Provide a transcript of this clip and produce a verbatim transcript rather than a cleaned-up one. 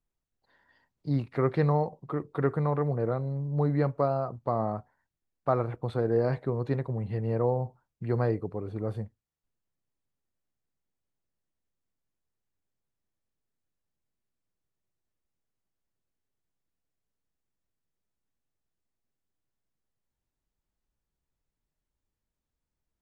y creo que no, creo, creo que no remuneran muy bien para pa, pa pa las responsabilidades que uno tiene como ingeniero biomédico, por decirlo así.